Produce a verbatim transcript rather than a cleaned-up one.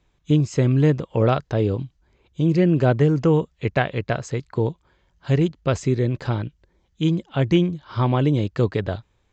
ᱤᱧ ᱥᱮᱢᱞᱮᱫ ᱚᱲᱟᱜ ᱛᱟᱭᱚᱢ ᱤᱧᱨᱮᱱ ᱜᱟᱫᱮᱞ ᱫᱚ ᱮᱴᱟᱜ ᱮᱴᱟᱜ ᱥᱮᱡ ᱠᱚ ᱦᱤᱨᱤᱡ ᱯᱟᱹᱥᱤᱨᱮᱱ ᱠᱷᱟᱱ ᱤᱧ ᱟᱹᱰᱤ ᱦᱟᱢᱟᱞᱤᱧ ᱟᱹᱭᱠᱟᱹᱣ ᱠᱮᱫᱟ ᱾